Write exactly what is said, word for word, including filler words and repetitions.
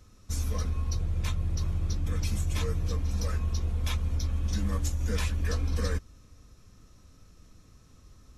Прочувствуй этот вайб. двенадцать пять как прайд.